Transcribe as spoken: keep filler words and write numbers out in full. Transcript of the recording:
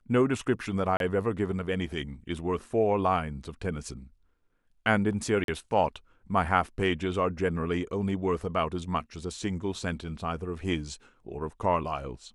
No description that I have ever given of anything is worth four lines of Tennyson. And in serious thought, my half-pages are generally only worth about as much as a single sentence either of his or of Carlyle's.